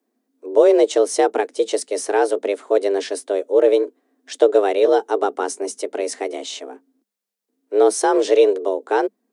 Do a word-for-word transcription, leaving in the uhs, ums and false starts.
Бой начался практически сразу при входе на шестой уровень, что говорило об опасности происходящего. Но сам Жринд Боукан